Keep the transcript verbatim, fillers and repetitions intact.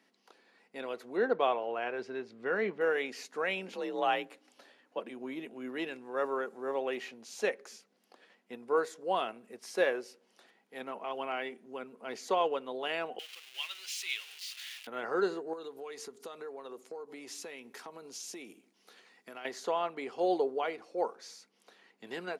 And what's weird about all that is that it's very, very strangely like what we we read in Revelation six. In verse one, it says, "And when I when I saw when the Lamb opened one of the seals, and I heard as it were the voice of thunder, one of the four beasts saying, 'Come and see.' And I saw and behold a white horse, and him that